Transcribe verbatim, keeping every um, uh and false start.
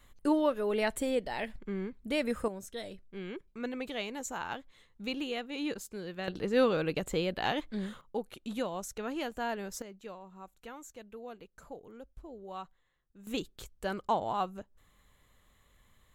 Oroliga tider. Mm. Det är Visionsgrej. Mm. Men med grejen är så här. Vi lever just nu i väldigt oroliga tider. Mm. Och jag ska vara helt ärlig och säga att jag har haft ganska dålig koll på vikten av